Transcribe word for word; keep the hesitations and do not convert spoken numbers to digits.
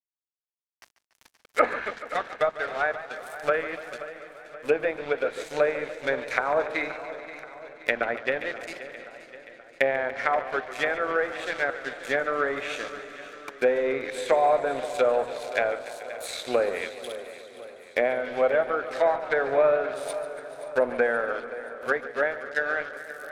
Talk about their lives as slaves, living with a slave mentality and identity, and how for generation after generation they saw themselves as slaves. And whatever talk there was from their great-grandparents